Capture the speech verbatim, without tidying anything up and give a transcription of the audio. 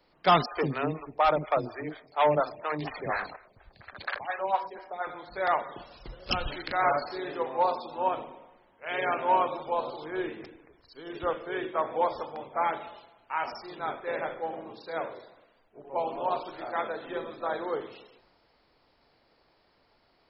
Acenando para fazer a oração inicial. Pai nosso que estás no céu, santificado seja o vosso nome. Venha a nós o vosso reino. Seja feita a vossa vontade, assim na terra como nos céus. O pão nosso de cada dia nos dai hoje.